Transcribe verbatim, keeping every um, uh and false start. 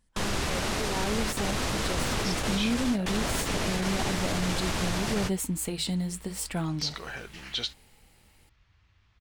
Allow yourself to just continue to notice the area of the energy field where the sensation is the strongest. Let's go ahead and just